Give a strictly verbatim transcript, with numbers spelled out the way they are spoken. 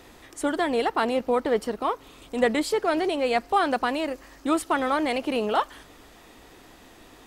சுடு தண்ணியில் பன்னீர் போட்டு வச்சுருக்கோம். இந்த டிஷ்ஷுக்கு வந்து நீங்கள் எப்போ அந்த பன்னீர் யூஸ் பண்ணணும்னு நினைக்கிறீங்களோ